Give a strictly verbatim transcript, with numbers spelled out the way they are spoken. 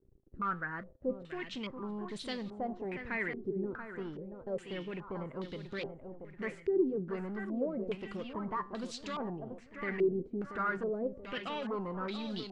Conrad. Which fortunately the seventh century pirate did not see, else there would have been an open break. The study of women is more difficult than that of astronomy. There may be two stars alike, but all women are unique.